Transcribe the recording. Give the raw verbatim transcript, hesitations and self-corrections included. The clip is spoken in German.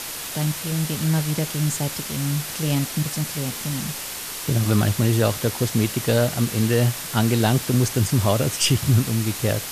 Da empfehlen wir immer wieder gegenseitigen Klienten bzw. Klientinnen. Genau, weil manchmal ist ja auch der Kosmetiker am Ende angelangt und muss dann zum Haararzt schicken und umgekehrt.